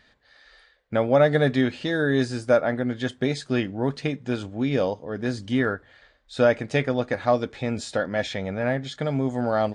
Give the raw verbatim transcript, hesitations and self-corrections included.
Now what I'm going to do here is, is that I'm going to just basically rotate this wheel or this gear so I can take a look at how the pins start meshing, and then I'm just going to move them around